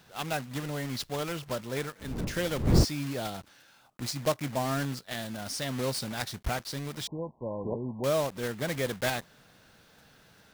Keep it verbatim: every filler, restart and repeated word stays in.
I'm not giving away any spoilers, but later in the trailer we see uh, we see Bucky Barnes and uh, Sam Wilson actually practicing with the shield. So well, they're gonna get it back.